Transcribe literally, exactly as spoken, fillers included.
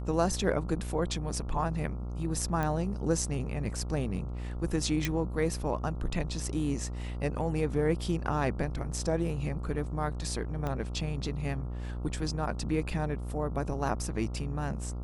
The luster of good fortune was upon him. He was smiling, listening, and explaining, with his usual graceful, unpretentious ease, and only a very keen eye bent on studying him could have marked a certain amount of change in him, which was not to be accounted for by the lapse of eighteen months.